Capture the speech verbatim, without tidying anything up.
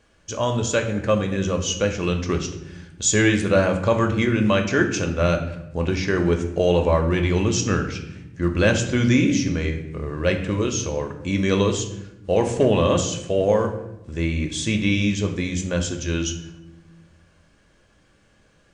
On the Second Coming is of special interest, a series that I have covered here in my church and I want to share with all of our radio listeners. If you're blessed through these, you may write to us or email us or phone us for the C Ds of these messages